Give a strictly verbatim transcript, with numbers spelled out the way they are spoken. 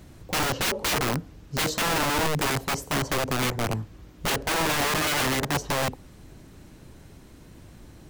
Quan això ocorre, ja som a l'any de la festa de Santa Bàrbara, del qual m'agrada la verda Santa.